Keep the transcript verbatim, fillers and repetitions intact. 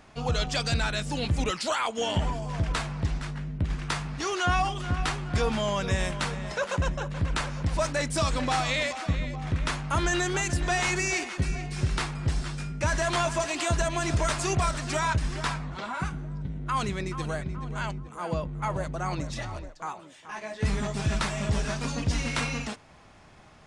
with a juggernaut and threw him through the drywall. You know. Good morning. Fuck they talking about it? I'm in the mix, baby. Got that motherfucking Count That Money part two about to drop. Uh-huh. I don't even need to rap. I don't, I, well, I rap, but I don't need shit. I got your girlfriend playing with a Gucci.